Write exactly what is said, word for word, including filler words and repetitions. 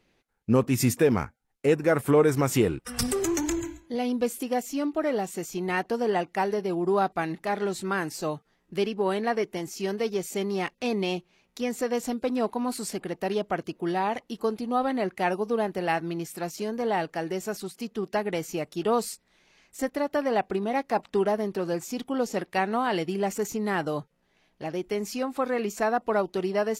Notisistema, Edgar Flores Maciel. La investigación por el asesinato del alcalde de Uruapan, Carlos Manso, derivó en la detención de Yesenia N., quien se desempeñó como su secretaria particular y continuaba en el cargo durante la administración de la alcaldesa sustituta Grecia Quirós. Se trata de la primera captura dentro del círculo cercano al edil asesinado. La detención fue realizada por autoridades